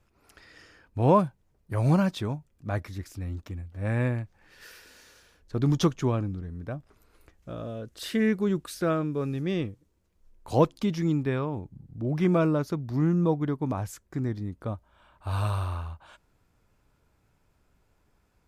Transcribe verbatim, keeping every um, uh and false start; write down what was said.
뭐 영원하죠. 마이클 잭슨의 인기는. 네. 저도 무척 좋아하는 노래입니다. 어, 칠구육삼 번님이 걷기 중인데요. 목이 말라서 물 먹으려고 마스크 내리니까 아